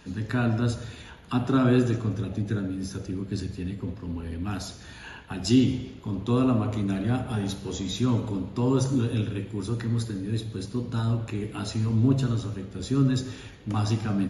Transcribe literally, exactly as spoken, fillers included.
de Caldas a través del contrato interadministrativo que se tiene con Promueve Más. Allí, con toda la maquinaria a disposición, con todo el recurso que hemos tenido dispuesto, dado que ha sido muchas las afectaciones, básicamente